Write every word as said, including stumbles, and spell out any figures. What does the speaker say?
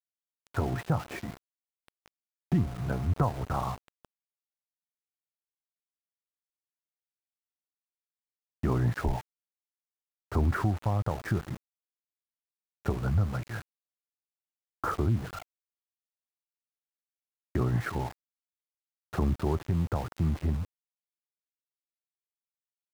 走下去，定能到达。有人说，从出发到这里，走了那么远，可以了。有人说，从昨天到今天，